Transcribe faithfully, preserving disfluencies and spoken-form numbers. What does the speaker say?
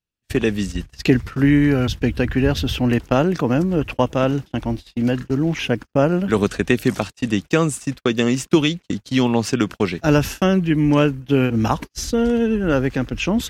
fait la visite. Ce qui est le plus euh, spectaculaire, ce sont les pales quand même, trois pales, cinquante-six mètres de long chaque pale. Le retraité fait partie des quinze citoyens historiques qui ont lancé le projet. À la fin du mois de mars, avec un peu de chance,